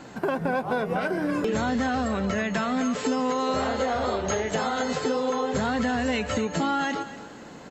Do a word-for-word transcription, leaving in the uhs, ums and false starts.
Radha on the dance floor. Radha on the dance floor. Radha likes to party.